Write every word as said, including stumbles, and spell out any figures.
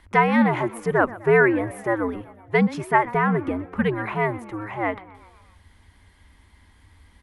Diana had stood up very unsteadily. Then she sat down again, putting her hands to her head.